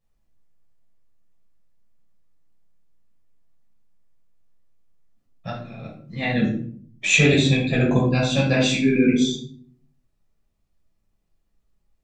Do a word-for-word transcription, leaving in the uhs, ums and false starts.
Kanka, yani şöyle söyleyeyim, telekomünikasyon dersi görüyoruz.